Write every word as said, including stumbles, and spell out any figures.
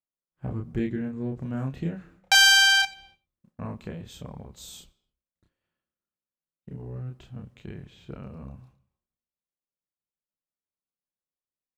have a bigger envelope amount here. Okay, so let's keyword. Okay, so